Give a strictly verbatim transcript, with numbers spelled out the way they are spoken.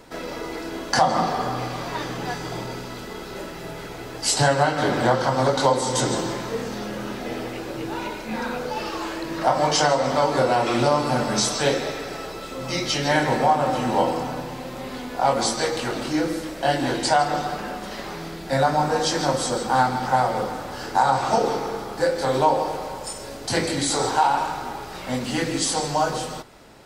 Come on. Stand right there. Y'all come a little closer to me. I want y'all to know that I love and respect each and every one of you all. I respect your gift and your talent. And I want to let you know, sir, I'm proud of you. I hope that the Lord take you so high and give you so much